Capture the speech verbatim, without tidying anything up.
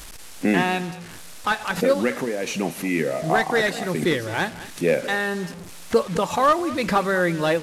Mm. And I, I feel... So recreational fear. Recreational I, I fear, right? Yeah. And the, the horror we've been covering lately